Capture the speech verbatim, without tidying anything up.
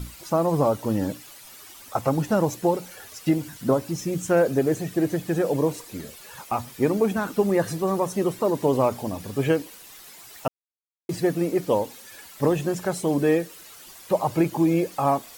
psáno v zákoně a tam už ten rozpor s tím dva tisíce devět set čtyřicet čtyři je obrovský. A jenom možná k tomu, jak se to tam vlastně dostalo do toho zákona, protože vysvětlí i to, proč dneska soudy to aplikují a